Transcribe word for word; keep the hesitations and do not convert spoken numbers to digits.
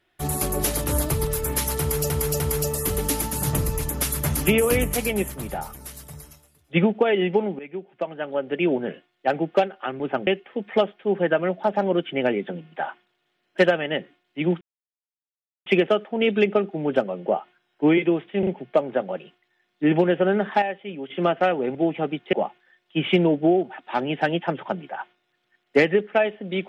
브이오에이 세계뉴스입니다. 미국과 일본 외교 국방장관들이 오늘 양국 간 안보상대 투 플러스 투 회담을 화상으로 진행할 예정입니다. 회담에는 미국 측에서 토니 블링컨 국무장관과 로이드 오스틴 국방장관이, 일본에서는 하야시 요시마사 외무협의체과 기시노부 방위상이 참석합니다. 네드 프라이스 미